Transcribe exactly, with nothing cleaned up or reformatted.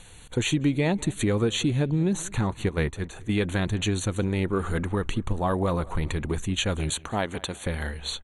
So she began to feel that she had miscalculated the advantages of a neighborhood where people are well acquainted with each other's private affairs.